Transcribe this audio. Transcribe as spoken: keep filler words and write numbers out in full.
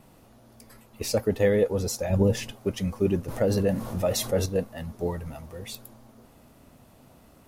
A secretariat was established, which included the president, vice president, and board members.